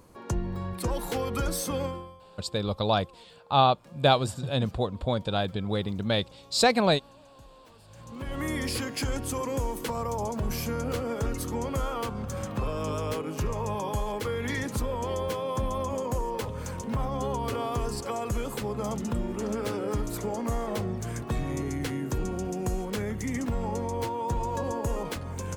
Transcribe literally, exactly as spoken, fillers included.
Which they look alike. Uh, that was an important point that I had been waiting to make. Secondly,